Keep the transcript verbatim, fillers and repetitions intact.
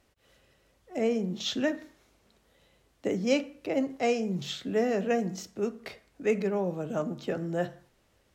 Ensle. Det gikk en ensle reinsbukk ved Gråvarandtjønnet.